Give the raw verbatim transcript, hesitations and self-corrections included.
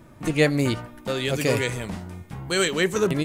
To get me. So you have okay. to go get him. Wait, wait, wait for the